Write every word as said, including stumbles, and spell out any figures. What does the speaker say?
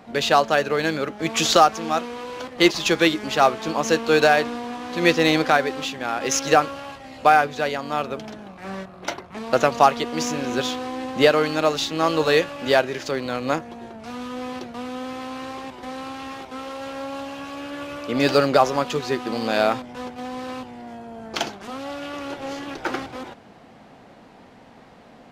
beş altı aydır oynamıyorum. üç yüz saatim var. Hepsi çöpe gitmiş abi. Tüm Assetto'yu dahil tüm yeteneğimi kaybetmişim ya. Eskiden bayağı güzel yanlardım. Zaten fark etmişsinizdir. Diğer oyunlara alıştığımdan dolayı, diğer drift oyunlarına. Yemin ediyorum gazlamak çok zevkli bununla ya.